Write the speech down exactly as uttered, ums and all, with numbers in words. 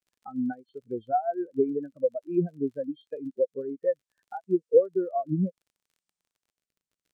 ang Knights of Rizal, gayon din ang Kababaihan Rizalista Incorporated at yung Order of Unit